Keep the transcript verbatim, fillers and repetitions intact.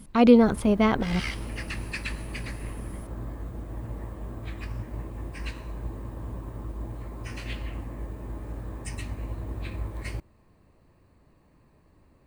I do not say that, madam.